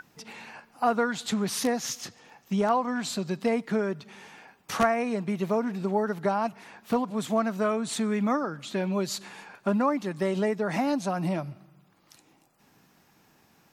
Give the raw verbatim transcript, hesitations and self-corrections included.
others to assist the elders so that they could pray and be devoted to the Word of God. Philip was one of those who emerged and was anointed. They laid their hands on him.